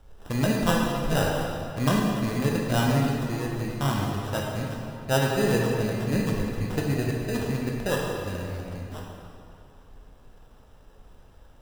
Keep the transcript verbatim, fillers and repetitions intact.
The menopause itself, among the cumulative dominant diseases in common assessment, got a visit and a significant contributed assistance to success.